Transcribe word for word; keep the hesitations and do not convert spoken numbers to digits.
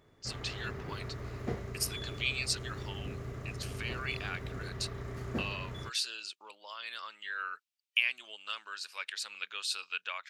So to your point, it's the convenience of your home. It's very accurate uh, versus relying on your annual numbers. If like you're someone that goes to the doctor